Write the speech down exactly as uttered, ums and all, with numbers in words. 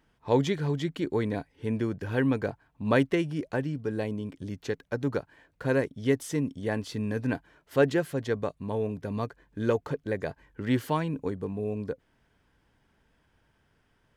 ꯍꯧꯖꯤꯛ ꯍꯧꯖꯤꯛꯀꯤ ꯑꯣꯏꯅ ꯍꯤꯟꯗꯨ ꯙꯔꯃꯒ ꯃꯩꯇꯩꯒꯤ ꯑꯔꯤꯕ ꯂꯥꯏꯅꯤꯡ ꯂꯤꯆꯠ ꯑꯗꯨꯒ ꯈꯔ ꯌꯦꯠꯁꯤꯟ ꯌꯥꯟꯁꯤꯟꯅꯗꯨꯅ ꯐꯖ ꯐꯖꯕ ꯃꯑꯣꯡꯗꯃꯛ ꯂꯧꯈꯠꯂꯒ ꯔꯤꯐꯥꯏꯟ ꯑꯣꯏꯕ ꯃꯑꯣꯡꯗ